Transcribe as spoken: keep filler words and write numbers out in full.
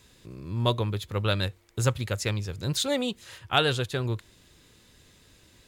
mogą być problemy z aplikacjami zewnętrznymi, ale że w ciągu